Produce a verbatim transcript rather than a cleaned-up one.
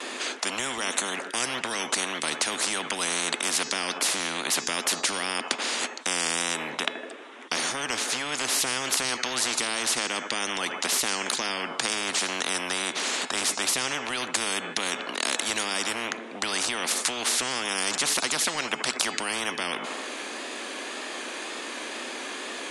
The new record, Unbroken by Tokyo Blade, is about to is about to drop, and I heard a few of the sound samples you guys had up on like the SoundCloud page, and, and they, they they sounded real good, but uh, you know, I didn't really hear a full song, and I just I guess I wanted to pick your brain about